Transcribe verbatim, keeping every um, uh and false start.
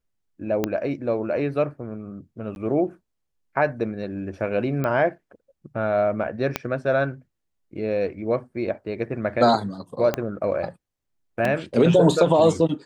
لو لأي لو لأي ظرف من من الظروف، حد من اللي شغالين معاك ما ما قدرش مثلا ي- يوفي احتياجات المكان دي في فاهمك وقت اه. من الأوقات، فاهم؟ طب انت يا مصطفى تقدر تلوم. اصلا